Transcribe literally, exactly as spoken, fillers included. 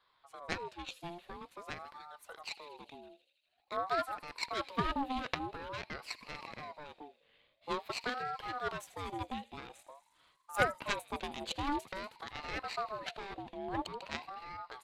Sobald sinnvolle Zusammenhänge zu entschuldigen. In diesem Abschnitt werden wir an deiner Aussprache arbeiten. Hilfestellung kann dir das folgende Bild leisten. So kannst du den Entstehungsort bei arabischen Buchstaben in Mund- und Reichenhören